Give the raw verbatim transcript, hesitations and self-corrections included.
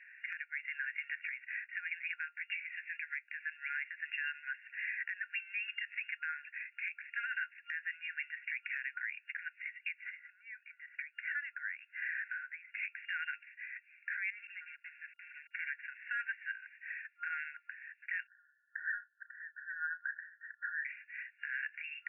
categories in those industries. So we can think about producers and directors and writers and journalists, and that we need to think about tech startups as a new industry category, because it's this, it's this new industry category of these tech startups creating the new business products and services um, that push uh, the